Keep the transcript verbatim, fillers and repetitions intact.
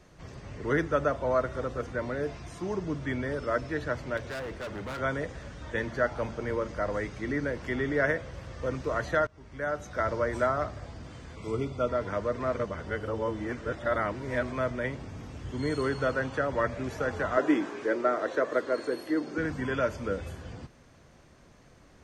रोहितदादा पवार करत असल्यामुळे सूडबुद्धीने राज्य शासनाच्या एका विभागाने त्यांच्या कंपनीवर कारवाई केली केलेली आहे। परंतु अशा कुठल्याच कारवाईला रोहितदादा घाबरणार, भागाग्रवाव येईल तर आम्ही येणार नाही। तुम्ही रोहितदादांच्या वाढदिवसाच्या आधी त्यांना अशा प्रकारचं गिफ्ट जरी दिलेलं असलं